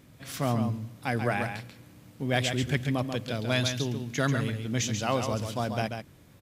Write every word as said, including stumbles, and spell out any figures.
from Iraq. We actually picked them up at uh, Landstuhl, Germany, the missions I was allowed to fly back.